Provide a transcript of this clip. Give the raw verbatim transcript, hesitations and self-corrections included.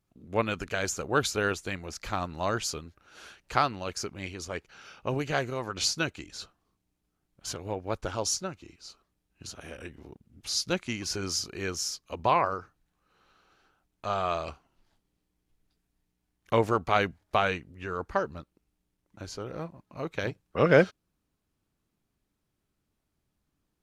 one of the guys that works there, his name was Con Larson. Con looks at me. He's like, oh, we got to go over to Snooki's. I said, well, what the hell's Snooki's? He's like, Snooki's is, is a bar uh, over by, by your apartment. I said, oh, okay. Okay.